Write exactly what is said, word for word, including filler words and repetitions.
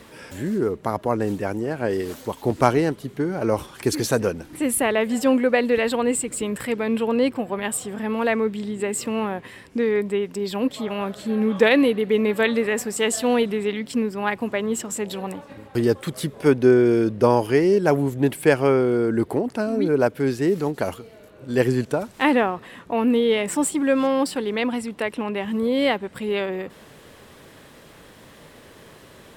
Vu euh, par rapport à l'année dernière et pouvoir comparer un petit peu, alors qu'est-ce que ça donne ? C'est ça, la vision globale de la journée, c'est que c'est une très bonne journée, qu'on remercie vraiment la mobilisation euh, de, de, des gens qui, ont, qui nous donnent et des bénévoles des associations et des élus qui nous ont accompagnés sur cette journée. Il y a tout type de denrées, là vous venez de faire euh, le compte, hein, oui. la pesée, donc alors, les résultats ? Alors, on est sensiblement sur les mêmes résultats que l'an dernier, à peu près... Euh,